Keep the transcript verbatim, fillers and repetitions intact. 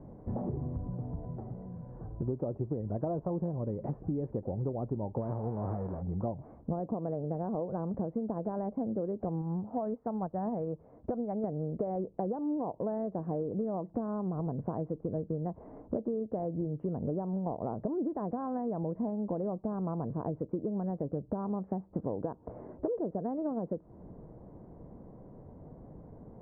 亦都再次歡迎大家咧收聽我哋 S B S 嘅廣東話節目。各位好，我係梁炎光，我係鄺美玲，大家好。嗱，咁頭先大家咧聽到啲咁開心或者係咁引人嘅誒音樂咧，就係呢個加碼文化藝術節裏邊咧一啲嘅原住民嘅音樂啦。咁唔知大家咧有冇聽過呢個加碼文化藝術節？英文咧就叫 Gamma Festival 噶。咁其實咧呢個藝術